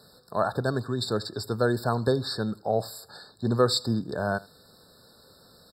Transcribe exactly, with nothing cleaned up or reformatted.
or academic research is the very foundation of university uh,